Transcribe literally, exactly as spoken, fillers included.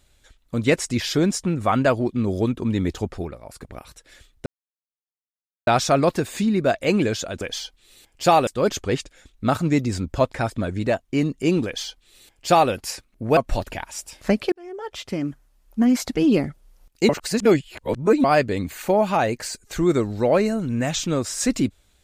Und jetzt die schönsten Wanderrouten rund um die Metropole rausgebracht. Da Charlotte viel lieber Englisch als Deutsch. Charlotte Deutsch spricht, machen wir diesen Podcast mal wieder in English. Charlotte, well podcast. Thank you very much, Tim. Nice to be here. Describing four hikes through the Royal National City